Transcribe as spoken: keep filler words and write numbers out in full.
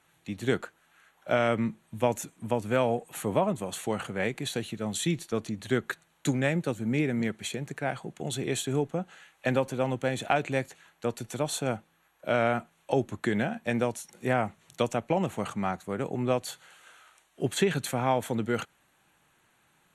die druk. Um, wat, wat wel verwarrend was vorige week, is dat je dan ziet dat die druk toeneemt, dat we meer en meer patiënten krijgen op onze eerste hulpen. En dat er dan opeens uitlekt dat de terrassen uh, open kunnen. En dat, ja, dat daar plannen voor gemaakt worden. Omdat op zich het verhaal van de burger